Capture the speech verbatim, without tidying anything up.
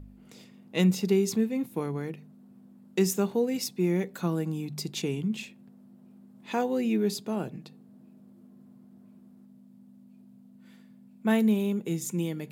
And today's moving forward, is the Holy Spirit calling you to change? How will you respond? My name is Nia McKenna.